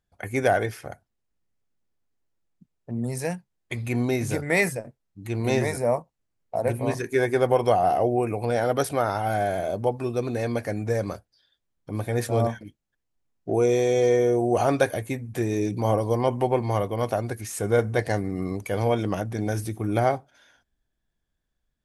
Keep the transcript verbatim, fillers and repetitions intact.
اكيد عارفها. الميزة. الجميزة. الجميزة. الجميزة. الجميزة اه. عارفها اه. الجميزة كده كده برضو ع- اول اغنية انا بسمع آه، بابلو ده من ايام ما كان داما، لما كان اسمه اه. داما. و... وعندك اكيد المهرجانات، بابا المهرجانات عندك السادات ده كان كان هو اللي معدي الناس دي كلها.